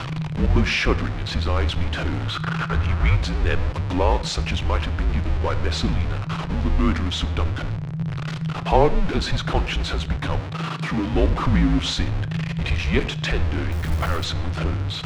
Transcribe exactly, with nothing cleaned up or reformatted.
Almost shuddering as his eyes meet hers, and he reads in them a glance such as might have been given by Messalina or the murderess of Duncan. Hardened as his conscience has become through a long career of sin, it is yet tender in comparison with hers.